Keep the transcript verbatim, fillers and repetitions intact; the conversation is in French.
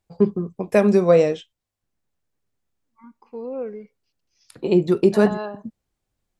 en termes de voyage. Cool. Et, do- et toi, du- Euh,